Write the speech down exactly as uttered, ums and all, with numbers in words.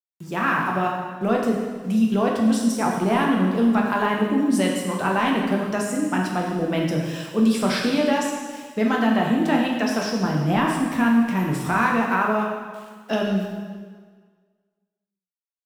Ja, aber Leute, die Leute müssen es ja auch lernen und irgendwann alleine umsetzen und alleine können. Und das sind manchmal die Momente. Und ich verstehe das, wenn man dann dahinter hängt, dass das schon mal nerven kann, keine Frage. Aber ähm,